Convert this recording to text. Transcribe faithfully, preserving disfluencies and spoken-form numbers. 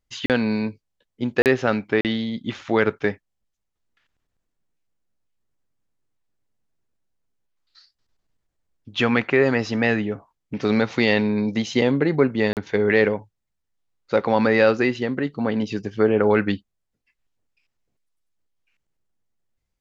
visión interesante y, y fuerte. Yo me quedé mes y medio, entonces me fui en diciembre y volví en febrero, o sea, como a mediados de diciembre y como a inicios de febrero volví.